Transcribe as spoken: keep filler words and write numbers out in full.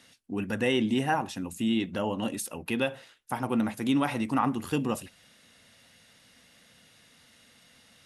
والبدايل ليها علشان لو في دواء ناقص او كده. فاحنا كنا محتاجين واحد يكون عنده الخبره في